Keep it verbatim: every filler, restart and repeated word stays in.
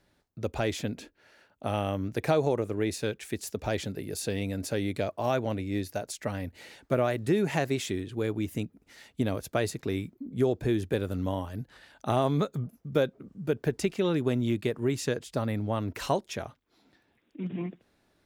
the patient, um, the cohort of the research fits the patient that you're seeing, and so you go, I want to use that strain. But I do have issues where we think, you know, it's basically your poo's better than mine. Um, but but particularly when you get research done in one culture, mm-hmm.